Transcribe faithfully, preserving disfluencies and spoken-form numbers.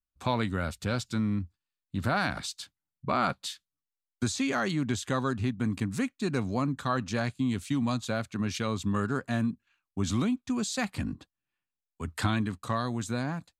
polygraph test and he passed. But the C R U discovered he'd been convicted of one carjacking a few months after Michelle's murder and was linked to a second. What kind of car was that?